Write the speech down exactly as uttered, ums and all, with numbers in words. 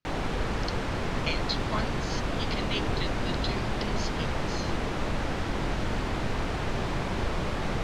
and once he connected the two instincts.